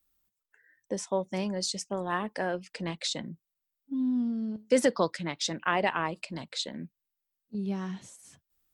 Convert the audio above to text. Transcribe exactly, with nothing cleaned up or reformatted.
this whole thing was just the lack of connection, mm. physical connection, eye to eye connection. Yes.